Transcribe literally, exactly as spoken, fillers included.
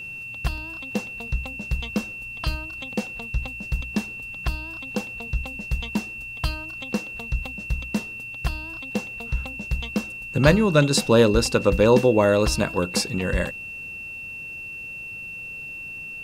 The menu will then display a list of available wireless networks in your area.